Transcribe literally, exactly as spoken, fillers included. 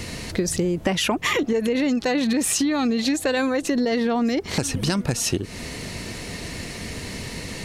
Parce que c'est tâchant. Il y a déjà une tâche dessus, on est juste à la moitié de la journée. Ça s'est bien passé.